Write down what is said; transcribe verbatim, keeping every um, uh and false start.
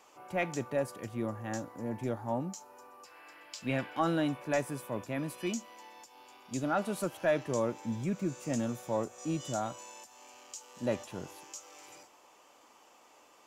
take the test at your, at your home. We have online classes for chemistry. You can also subscribe to our YouTube channel for E T A lectures.